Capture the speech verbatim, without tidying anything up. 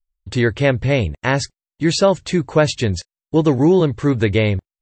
to your campaign, ask yourself two questions. Will the rule improve the game?